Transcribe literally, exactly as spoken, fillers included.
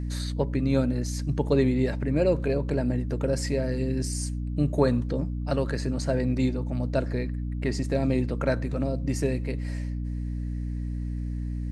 opiniones un poco divididas. Primero, creo que la meritocracia es un cuento, algo que se nos ha vendido como tal, que, que el sistema meritocrático, ¿no? Dice de que